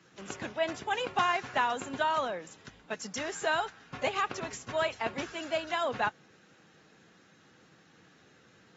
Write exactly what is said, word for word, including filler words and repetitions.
could win twenty-five thousand dollars. But to do so, they have to exploit everything they know about